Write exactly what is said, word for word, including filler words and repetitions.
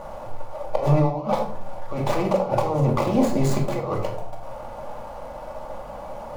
We treat as long as the peace is secured.